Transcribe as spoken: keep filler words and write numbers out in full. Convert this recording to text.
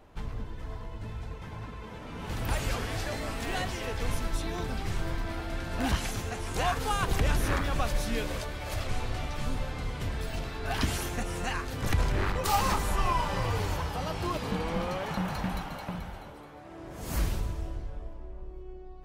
Estão sentindo? Opa! Essa é a minha batida! Fala tudo!